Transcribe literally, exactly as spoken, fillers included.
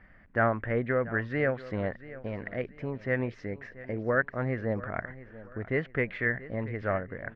Dom Pedro Brazil sent, in eighteen seventy-six, a work on his empire, with his picture and his autograph.